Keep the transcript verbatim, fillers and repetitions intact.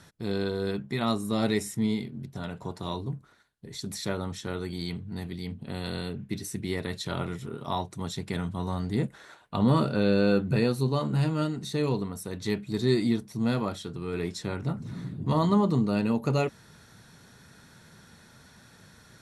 Ee, biraz daha resmi bir tane kot aldım. İşte dışarıdan dışarıda giyeyim, ne bileyim, ee, birisi bir yere çağırır, altıma çekerim falan diye. Ama ee, beyaz olan hemen şey oldu, mesela cepleri yırtılmaya başladı böyle içeriden. Ama anlamadım da, hani o kadar